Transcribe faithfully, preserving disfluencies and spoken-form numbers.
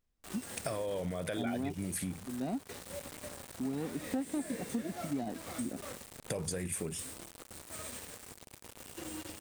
اه، ما ده اللي يعني عاجبني فيه. بالله. والشاشه تبقى فول اتش دي عادي. طب زي الفل.